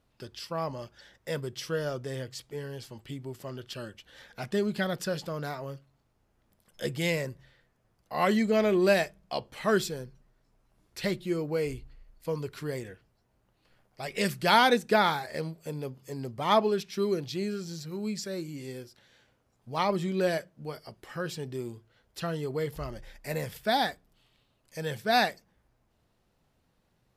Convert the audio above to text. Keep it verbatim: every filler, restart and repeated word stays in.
the trauma and betrayal they experienced from people from the church. I think we kind of touched on that one. Again, are you going to let a person take you away from the Creator? Like, if God is God and, and, the, and the Bible is true and Jesus is who we say he is, why would you let what a person do turn you away from it? And in fact, and in fact,